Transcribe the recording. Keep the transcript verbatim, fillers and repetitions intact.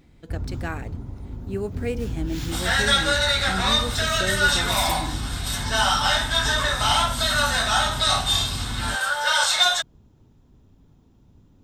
Look up to God. You will pray to him and he will hear you, and he will fulfill your vows to him.